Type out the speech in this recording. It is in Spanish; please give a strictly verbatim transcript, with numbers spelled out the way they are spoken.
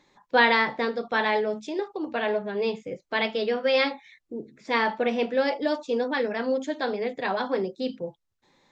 para, tanto para los chinos como para los daneses, para que ellos vean, o sea, por ejemplo, los chinos valoran mucho también el trabajo en equipo.